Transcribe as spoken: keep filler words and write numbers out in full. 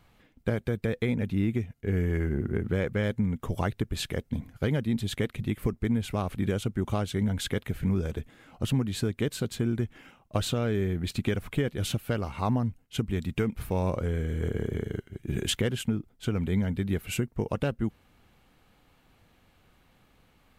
Der, der, der aner de ikke, øh, hvad, hvad er den korrekte beskatning. Ringer de ind til skat, kan de ikke få et bindende svar, fordi det er så bureaukratisk, at ikke engang skat kan finde ud af det. Og så må de sidde og gætte sig til det, og så øh, hvis de gætter forkert, ja, så falder hammeren, så bliver de dømt for øh, skattesnyd, selvom det ikke engang er det, de har forsøgt på. Og der er